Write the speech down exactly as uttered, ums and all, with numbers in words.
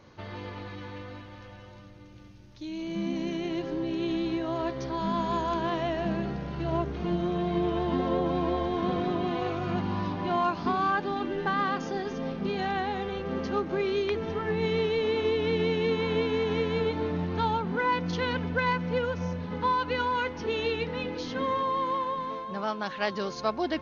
Give me your tired, your poor, your huddled masses yearning to breathe free, the wretched refuse of your teeming shore. На волнах Радио Свобода